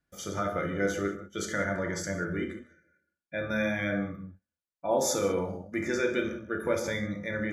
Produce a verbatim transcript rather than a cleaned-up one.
Satako. You guys were just kind of had like a standard week. And then also, because I've been requesting interviews